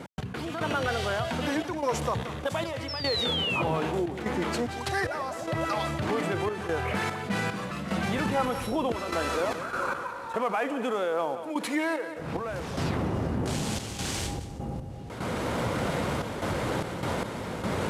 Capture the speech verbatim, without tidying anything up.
한 사람만 가는 거예요? 근데 일 등으로 가시다. 야, 빨리 해야지, 빨리 해야지. 어, 이거 이렇게 있지? 오케이, 나왔어. 나왔어. 보여주세요, 보여주세요. 이렇게 하면 죽어도 못 한다니까요? 제발 말 좀 들어요. 그럼 어떻게 해? 몰라요.